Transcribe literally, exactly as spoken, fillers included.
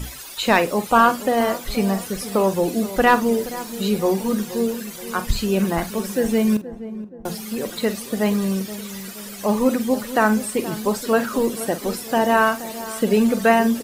Čaj o páté přinese stolovou úpravu, živou hudbu a příjemné posezení, množství občerstvení. O hudbu k tanci i poslechu se postará Swing Band